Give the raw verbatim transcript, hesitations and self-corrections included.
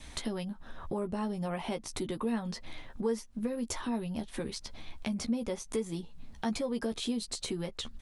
towing or bowing our heads to the ground was very tiring at first and made us dizzy until we got used to it